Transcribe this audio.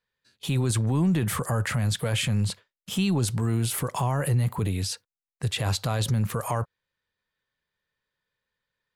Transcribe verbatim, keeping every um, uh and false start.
He was wounded for our transgressions. He was bruised for our iniquities. The chastisement for our